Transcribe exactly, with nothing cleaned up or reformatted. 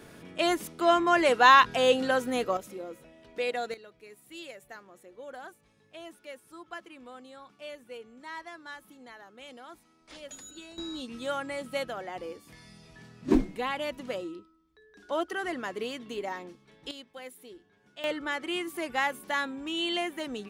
es cómo le va en los negocios. Pero de lo que sí estamos seguros es que su patrimonio es de nada más y nada menos que cien millones de dólares. Gareth Bale. Otro del Madrid dirán, y pues sí, el Madrid se gasta miles de millones